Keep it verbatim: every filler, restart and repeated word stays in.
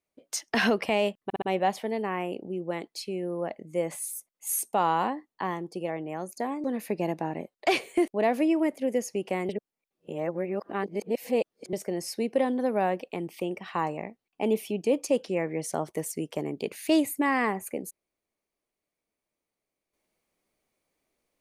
Okay, my best friend and I, we went to this spa um, to get our nails done. I'm gonna forget about it. Whatever you went through this weekend, yeah, where you're just gonna sweep it under the rug and think higher. And if you did take care of yourself this weekend and did face mask and